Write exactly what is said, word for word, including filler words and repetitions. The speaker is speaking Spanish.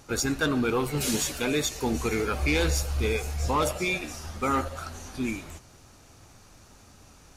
Presenta números musicales con coreografías de Busby Berkeley.